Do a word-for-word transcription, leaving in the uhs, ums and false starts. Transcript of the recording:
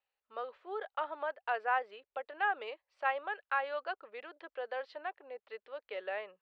मग़फ़ूर अहमद अज़ाज़ी पटना मे साइमन आयोगक विरुद्ध प्रदर्शनक नेतृत्व कयलनि।